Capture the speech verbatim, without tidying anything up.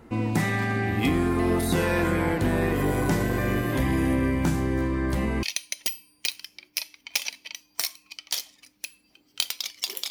Username.